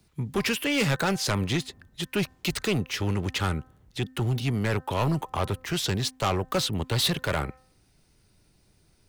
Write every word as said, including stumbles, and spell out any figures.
بہٕ چھس نہٕ یہ ہیکان سمجھتھ ز تُہۍ کتھ کٔنۍ چھو نہٕ وچھان ز تہنٛد یہ مےٚ رکاونک عادت چھ سٲنس تعلقس متٲثر کران۔